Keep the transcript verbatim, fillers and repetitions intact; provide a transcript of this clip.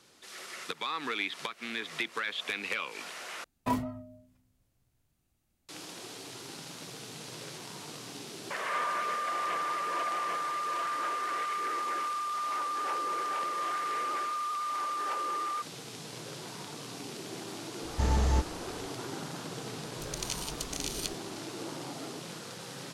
The bomb release button is depressed and held.